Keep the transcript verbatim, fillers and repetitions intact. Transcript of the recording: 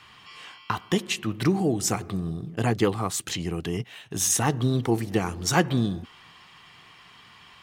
A teď tu druhou zadní radil hlas přírody, zadní povídám, zadní.